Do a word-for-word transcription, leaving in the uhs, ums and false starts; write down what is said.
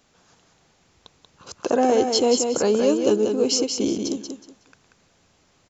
вторая часть проезда на велосипеде